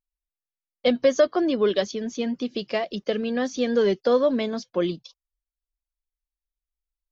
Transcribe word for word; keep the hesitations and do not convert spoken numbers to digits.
Empezó con divulgación científica y terminó haciendo de todo menos política.